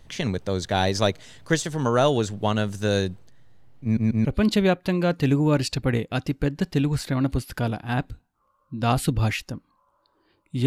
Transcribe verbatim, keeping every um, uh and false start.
with those guys. Like Christopher Morel was one of the ప్రపంచవ్యాప్తంగా తెలుగువారు ఇష్టపడే అతిపెద్ద తెలుగు శ్రవణ పుస్తకాల యాప్ దాసు భాషితం.